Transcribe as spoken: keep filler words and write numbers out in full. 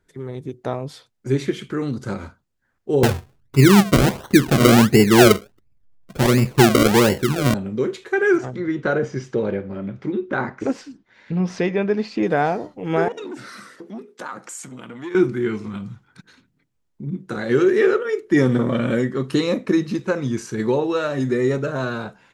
Pimenta e tal. Deixa eu te perguntar. Ô, será que o cara não pegou? O cara não foi do negócio? Mano, de onde caras Ah, inventaram essa história, mano? Pra um Não, táxi. se- não sei de onde eles tiraram, mas Um, um táxi, mano. Meu Deus, mano. Um tá, eu, eu não entendo, mano. Quem acredita nisso? É igual a ideia da